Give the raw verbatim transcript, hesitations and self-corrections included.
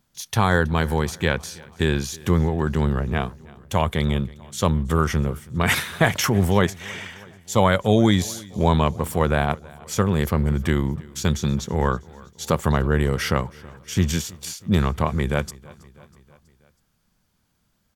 tired my voice gets is doing what we're doing right now, talking in some version of my actual voice. So I always warm up before that, certainly if I'm going to do Simpsons or stuff for my radio show. She just, you know, taught me that